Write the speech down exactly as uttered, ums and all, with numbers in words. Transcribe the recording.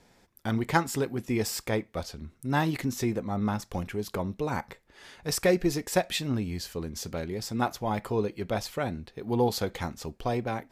And we cancel it with the escape button. Now you can see that my mouse pointer has gone black. Escape is exceptionally useful in Sibelius, and that's why I call it your best friend. It will also cancel playback,